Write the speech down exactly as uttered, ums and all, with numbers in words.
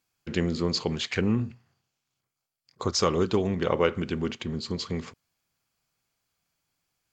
Dimensionsraum nicht kennen, kurze Erläuterung: Wir arbeiten mit dem Multidimensionsring